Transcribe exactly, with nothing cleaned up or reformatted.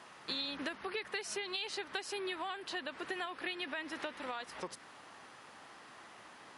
I dopóki ktoś silniejszy w to się nie łączy, dopóty na Ukrainie będzie to trwać. To